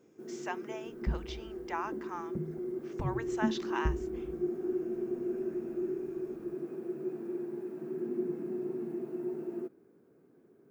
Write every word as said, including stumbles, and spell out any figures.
somedaycoaching.com forward slash class.